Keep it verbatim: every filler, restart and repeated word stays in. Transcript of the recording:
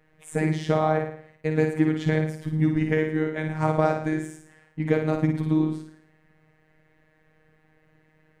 Say shy, and let's give a chance to new behavior. And how about this? You got nothing to lose.